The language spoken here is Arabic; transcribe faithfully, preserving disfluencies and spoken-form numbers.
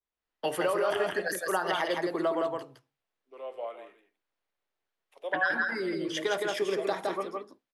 وفي الاول والاخر انت مسؤول عن الحاجات دي كلها برضه. برافو عليك. فطبعا انا عندي مشكله في الشغل بتاعتي برضه.